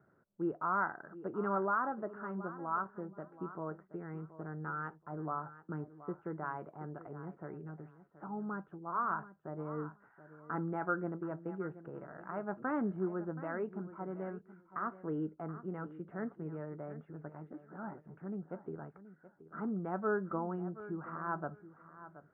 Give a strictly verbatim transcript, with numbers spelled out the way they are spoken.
We are. We but, you know, a lot of the kinds of losses that people experience that are not, I lost, my sister died and I miss her. You know, there's so much loss that is, I'm never going to be a figure skater. I have a friend who was a very competitive athlete and, you know, she turned to me the other day and she was like, I just realized I'm turning fifty. Like, I'm never going to have a